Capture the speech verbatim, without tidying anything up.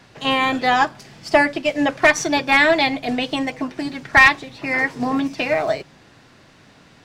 and uh, start to getting the pressing it down and, and making the completed project here momentarily.